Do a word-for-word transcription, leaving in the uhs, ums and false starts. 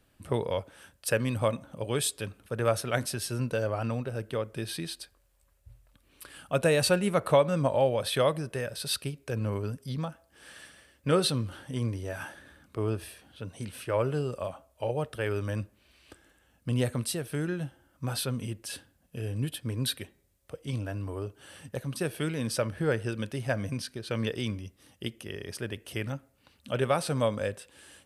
på at tage min hånd og ryste den, for det var så lang tid siden, da der var nogen, der havde gjort det sidst. Og da jeg så lige var kommet mig over chokket der, så skete der noget i mig. Noget, som egentlig er både sådan helt fjollet og overdrevet, men, men jeg kom til at føle mig som et øh, nyt menneske på en eller anden måde. Jeg kom til at føle en samhørighed med det her menneske, som jeg egentlig ikke, øh, slet ikke kender. Og det var som om, at